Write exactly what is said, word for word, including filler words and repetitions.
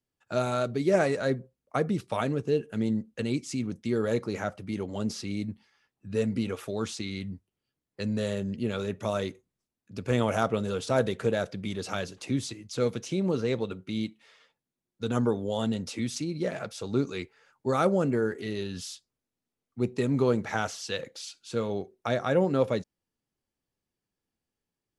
Uh, but yeah, I, I, I'd be fine with it. I mean, an eight seed would theoretically have to beat a one seed, then beat a four seed. And then, you know, they'd probably, depending on what happened on the other side, they could have to beat as high as a two seed. So if a team was able to beat the number one and two seed, yeah, absolutely. Where I wonder is with them going past six. So I, I don't know if I